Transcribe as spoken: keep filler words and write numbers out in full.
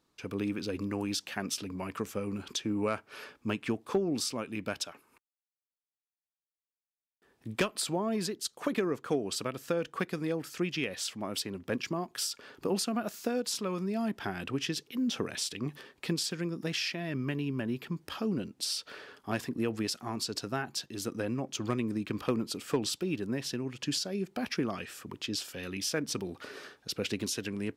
which I believe is a noise-cancelling microphone to uh, make your calls slightly better. Guts-wise, it's quicker, of course, about a third quicker than the old three G S from what I've seen of benchmarks, but also about a third slower than the iPad, which is interesting considering that they share many, many components. I think the obvious answer to that is that they're not running the components at full speed in this in order to save battery life, which is fairly sensible, especially considering the